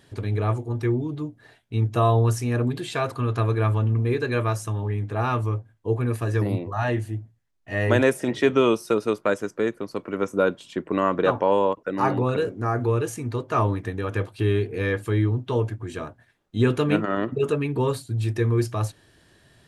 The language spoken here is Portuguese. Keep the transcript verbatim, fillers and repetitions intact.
Eu também gravo conteúdo, então, assim, era muito chato quando eu tava gravando e no meio da gravação alguém entrava, ou quando eu fazia alguma Sim. live. É, Mas nesse sentido, seus, seus pais respeitam sua privacidade, tipo, não abrir a não, porta nunca. agora, agora sim, total, entendeu? Até porque é, foi um tópico já. E eu também, Aham. eu também gosto de ter meu espaço